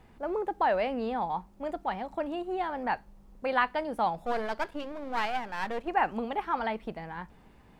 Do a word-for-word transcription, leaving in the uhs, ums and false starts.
แล้วมึงจะปล่อยไว้อย่างนี้หรอมึงจะปล่อยให้คนเหี้ยๆมันแบบไปรักกันอยู่สองคนแล้วก็ทิ้งมึงไว้อะนะโดยที่แบบมึงไม่ได้ทำอะไรผิดอะนะ